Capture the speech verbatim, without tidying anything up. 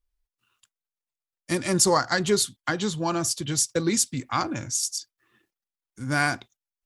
And, and so I, I just I just want us to just at least be honest that